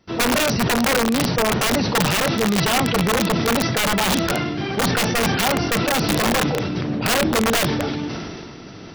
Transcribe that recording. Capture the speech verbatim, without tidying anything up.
पंद्रह सितंबर उन्नीस सौ अड़तालीस को भारत ने निजाम के विरुद्ध पुलिस कार्यवाही कर उसका संस्थान सत्रह सितंबर को भारत में मिला दिया।